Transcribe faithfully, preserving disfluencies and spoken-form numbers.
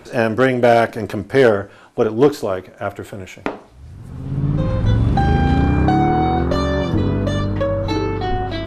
and bring back and compare what it looks like after finishing.